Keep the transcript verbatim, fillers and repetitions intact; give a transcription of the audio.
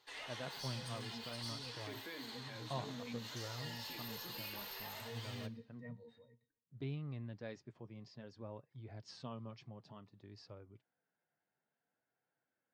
At that point, I was very much like, oh, I've got two hours. I'm just going to watch that. You know, like, and being in the days before the internet as well, you had so much more time to do so, which